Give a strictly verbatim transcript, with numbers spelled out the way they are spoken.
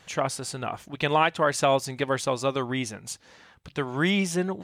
trust us enough. We can lie to ourselves and give ourselves other reasons. But the reason